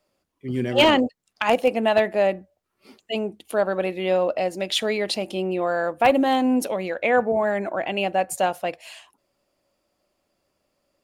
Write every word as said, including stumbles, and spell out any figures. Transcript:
You never and know. I think another good thing for everybody to do is make sure you're taking your vitamins or your Airborne or any of that stuff. Like